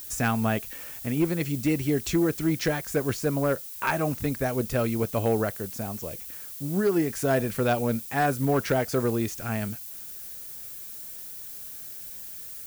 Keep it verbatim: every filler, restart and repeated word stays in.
sound like. And even if you did hear two or three tracks that were similar, I don't think that would tell you what the whole record sounds like. Really excited for that one. As more tracks are released, I am